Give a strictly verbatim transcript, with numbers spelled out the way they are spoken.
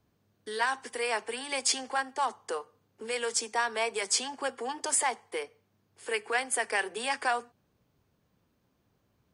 Lap tre aprile cinquantotto. Velocità media cinque virgola sette. Frequenza cardiaca